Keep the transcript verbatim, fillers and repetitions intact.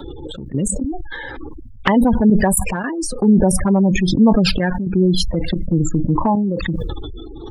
zum Belästigen. Einfach damit das klar ist, und das kann man natürlich immer verstärken durch, der kriegt einen gefühlten Kong, der kriegt